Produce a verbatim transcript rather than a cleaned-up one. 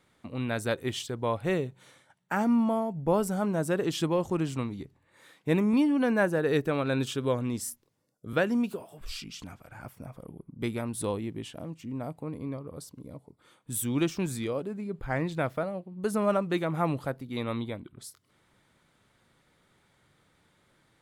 اون نظر اشتباهه، اما باز هم نظر اشتباه خودش رو میگه. یعنی میدونه نظر احتمالاً اشتباه نیست، ولی میگه خب شیش نفر هفت نفر بود بگم ضایع بشم چی نکنه اینا راست میگن، خب زورشون زیاده دیگه، پنج نفرم خب بذار منم بگم همون خطی که اینا میگن درست.